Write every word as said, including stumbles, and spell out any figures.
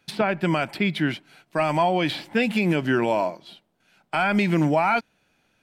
Cite to my teachers, for I'm always thinking of your laws. I'm even wise